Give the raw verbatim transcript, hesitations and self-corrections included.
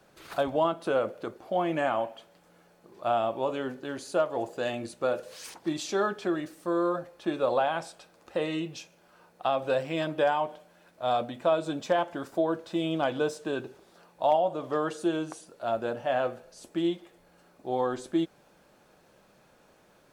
I want to, to point out, uh, well, there, there's several things, but be sure to refer to the last page of the handout, uh, because in chapter fourteen I listed all the verses uh, that have speak or speak